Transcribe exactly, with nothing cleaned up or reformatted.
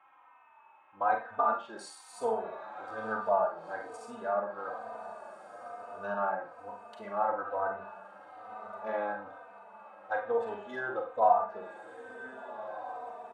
My conscious soul was in her body, and I could see out of her. And then I came out of her body, and I could also hear the thought of